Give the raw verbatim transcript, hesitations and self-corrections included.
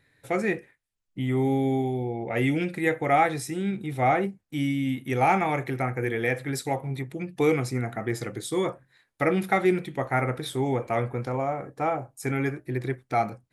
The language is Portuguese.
fazer. E o aí um cria coragem assim e vai e, e lá na hora que ele tá na cadeira elétrica, eles colocam tipo um pano assim na cabeça da pessoa para não ficar vendo tipo a cara da pessoa, tal, enquanto ela tá sendo ele- eletrocutada.